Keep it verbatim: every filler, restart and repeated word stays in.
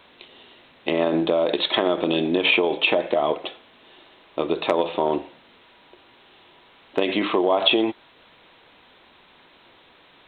And uh, it's kind of an initial checkout of the telephone. Thank you for watching.